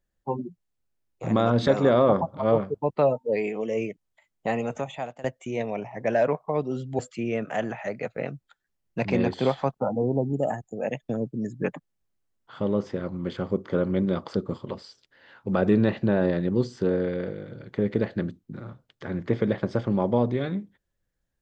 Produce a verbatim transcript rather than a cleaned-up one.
هم- يعني ما ما شكلي ما اه تاخد اه معاك فترة قليل. يعني ما تروحش على تلات أيام ولا حاجة، لا روح اقعد أسبوع ست أيام أقل حاجة، فاهم؟ لكن إنك تروح ماشي. فترة قليلة دي لا، هتبقى رخمة أوي بالنسبة لك. خلاص يا عم، مش هاخد كلام منك ثقة خلاص. وبعدين احنا يعني بص، آه، كده كده احنا مت... هنتفق ان احنا نسافر مع بعض يعني.